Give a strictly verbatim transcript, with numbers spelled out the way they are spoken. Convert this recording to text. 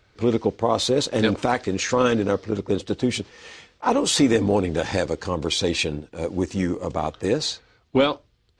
political process and, yep. in fact, enshrined in our political institution. I don't see them wanting to have a conversation uh, with you about this. Well,